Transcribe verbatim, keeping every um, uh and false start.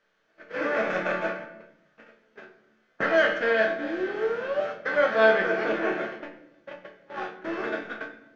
Come here, Ted. Come here, baby.